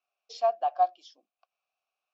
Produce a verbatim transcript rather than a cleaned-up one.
Interesa dakarkizu.